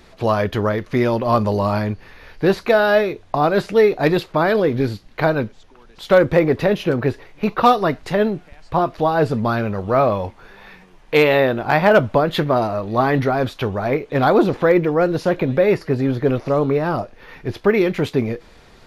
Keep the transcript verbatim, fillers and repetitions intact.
fly to right field on the line. This guy, honestly, I just finally just kind of started paying attention to him because he caught like ten pop flies of mine in a row. And I had a bunch of uh, line drives to right, and I was afraid to run to second base because he was going to throw me out. It's pretty interesting. It